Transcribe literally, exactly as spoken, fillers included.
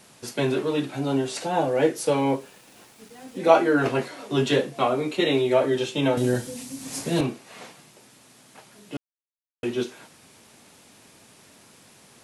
This means it really depends on your style, right? So you got your like legit, not even kidding, you got your just, you know, your spin. Just